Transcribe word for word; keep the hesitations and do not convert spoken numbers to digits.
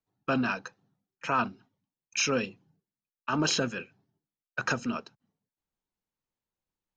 bynnag, rhan, trwy, am y llyfr, y cyfnod.